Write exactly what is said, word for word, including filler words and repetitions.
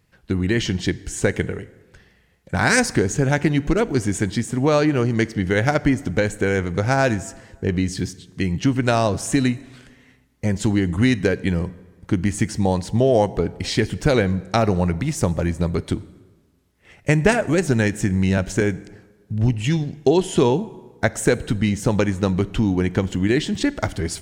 the relationship secondary. And I asked her, I said, how can you put up with this? And she said, well, you know, he makes me very happy. It's the best that I've ever had. He's, maybe he's just being juvenile or silly. And so we agreed that, you know, it could be six months more, but she has to tell him, I don't want to be somebody's number two. And that resonates in me. I've said, would you also accept to be somebody's number two when it comes to relationship? After his